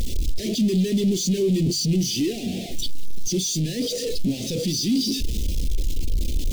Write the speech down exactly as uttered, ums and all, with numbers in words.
akken llan imusnawen-nnes n ujya, tusnakt neɣ tafizikt.